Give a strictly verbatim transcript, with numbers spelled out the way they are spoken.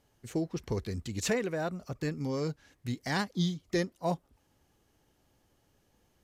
fokus på den digitale verden og den måde, vi er i den og